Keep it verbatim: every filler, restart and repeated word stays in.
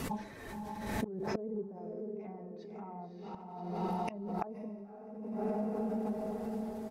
we're excited about it, and um, and I think